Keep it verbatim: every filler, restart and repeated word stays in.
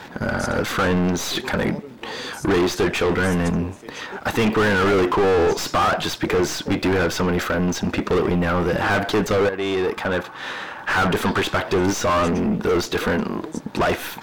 uh, friends kind of raise their children, and I think we're in a really cool spot just because we do have so many friends and people that we know that have kids already that kind of have different perspectives on those different life